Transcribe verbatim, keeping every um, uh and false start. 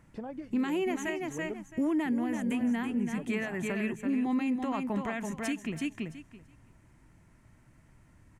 Imagínese, una no es digna ni siquiera de salir un momento a comprarse chicle.